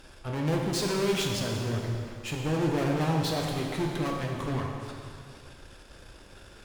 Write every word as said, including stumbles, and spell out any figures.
I made no consideration, said Morgan, should whether that allowance have to be cooped up in corn.